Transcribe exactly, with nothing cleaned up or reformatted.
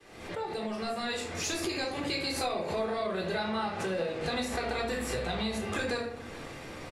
Naprawdę można znaleźć wszystkie gatunki, jakie są. Horrory, dramaty. Tam jest ta tradycja, tam jest ukryte